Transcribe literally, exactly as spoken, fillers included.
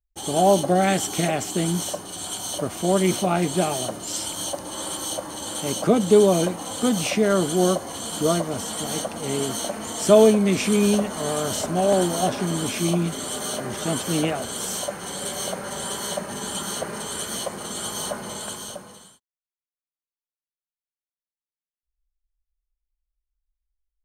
It's all brass castings for forty-five dollars. They could do a good share of work, drive us like a sewing machine or a small washing machine or something else.